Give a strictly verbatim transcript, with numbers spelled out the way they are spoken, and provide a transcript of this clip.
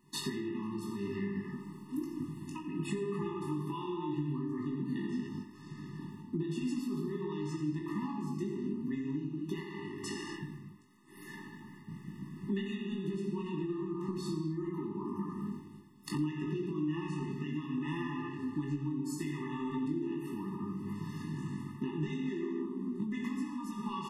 stranded on his way there. And pure crowds were following him wherever he went. But Jesus was realizing the crowds didn't really get it. Many of them just wanted their own personal miracle worker. And like the people in Nazareth, they got mad when he wouldn't stay around and do that for them. Now, they knew, because it was impossible